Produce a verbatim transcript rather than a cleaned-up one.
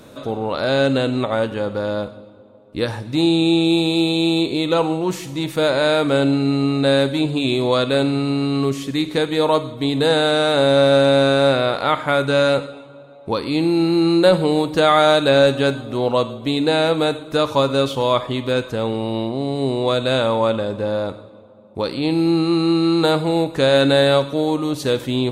قرآنا عجبا يهدي إلى الرشد فآمنا به ولن نشرك بربنا أحدا وإنه تعالى جد ربنا ما اتخذ صاحبة ولا ولدا وإنه كان يقول سفيهنا